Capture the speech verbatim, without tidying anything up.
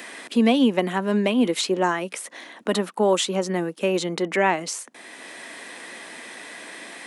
He may even have a maid if she likes, but of course she has no occasion to dress.